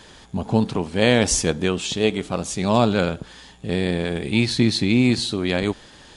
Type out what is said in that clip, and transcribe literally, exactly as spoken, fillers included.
uma controvérsia, Deus chega e fala assim, olha, é, isso, isso, isso, e aí o